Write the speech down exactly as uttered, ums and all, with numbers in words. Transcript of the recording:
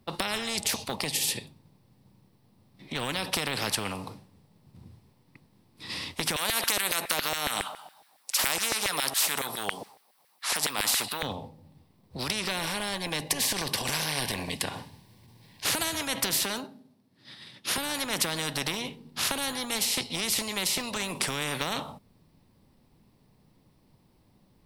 빨리 축복해 주세요. 이 언약궤를 가져오는 거예요. 이렇게 언약궤를 갖다가 자기에게 맞추려고 하지 마시고 우리가 하나님의 뜻으로 돌아가야 됩니다. 하나님의 뜻은 하나님의 자녀들이 하나님의 시, 예수님의 신부인 교회가